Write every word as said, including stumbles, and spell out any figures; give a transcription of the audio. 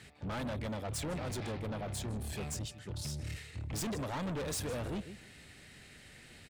meiner Generation, also der Generation vierzig plus. Wir sind im Rahmen der S W R